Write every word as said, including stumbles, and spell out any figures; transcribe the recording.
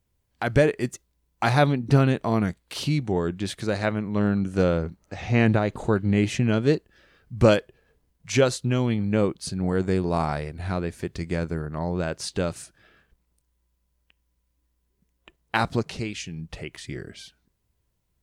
I bet it's, I haven't done it on a keyboard just because I haven't learned the hand-eye coordination of it, but just knowing notes and where they lie and how they fit together and all that stuff, application takes years.